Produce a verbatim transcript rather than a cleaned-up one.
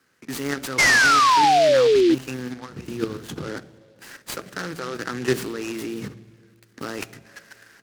exam build and I'll be making more videos, but sometimes I'll, I'm just lazy. Like,